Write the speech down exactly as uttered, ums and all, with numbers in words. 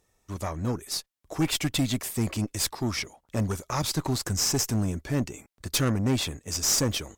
without notice. Quick strategic thinking is crucial, and with obstacles consistently impending, determination is essential